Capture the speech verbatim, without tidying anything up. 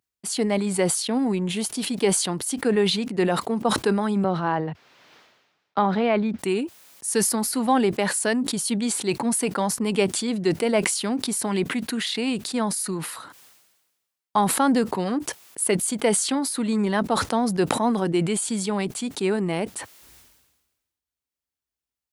rationalisation ou une justification psychologique de leur comportement immoral. En réalité, ce sont souvent les personnes qui subissent les conséquences négatives de telles actions qui sont les plus touchées et qui en souffrent. En fin de compte, cette citation souligne l'importance de prendre des décisions éthiques et honnêtes,